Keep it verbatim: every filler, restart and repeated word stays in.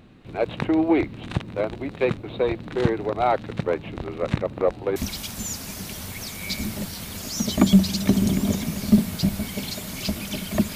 That's two weeks. Then we take the same period when our convention is that comes up later.